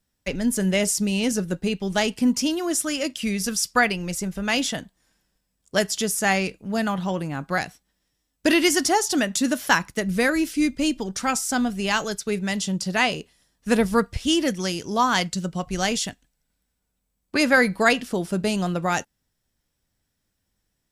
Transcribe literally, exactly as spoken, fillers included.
statements and their smears of the people they continuously accuse of spreading misinformation. Let's just say we're not holding our breath. But it is a testament to the fact that very few people trust some of the outlets we've mentioned today that have repeatedly lied to the population. We are very grateful for being on the right